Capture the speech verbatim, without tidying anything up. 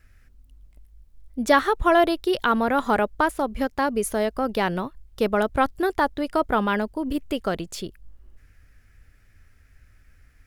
ଯାହାଫଳରେ କି ଆମର ହରପ୍ପା ସଭ୍ୟତା ବିଷୟକ ଜ୍ଞାନ କେବଳ ପ୍ରତ୍ନତାତ୍ତ୍ୱିକ ପ୍ରମାଣକୁ ଭିତ୍ତି କରିଛି ।